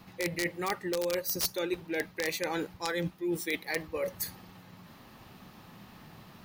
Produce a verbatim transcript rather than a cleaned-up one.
It did not lower systolic blood pressure or improve weight at birth.